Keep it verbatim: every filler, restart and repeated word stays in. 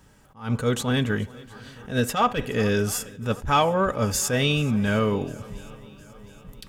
I'm Coach Landry, and the topic is the power of saying no.